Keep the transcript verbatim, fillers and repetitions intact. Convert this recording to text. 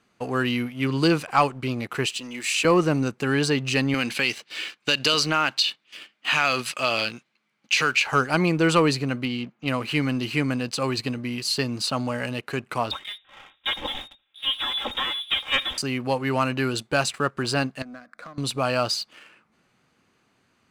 where you, you live out being a Christian. You show them that there is a genuine faith that does not have uh, church hurt. I mean, there's always going to be, you know, human to human. It's always going to be sin somewhere, and it could cause. What we want to do is best represent, and that comes by us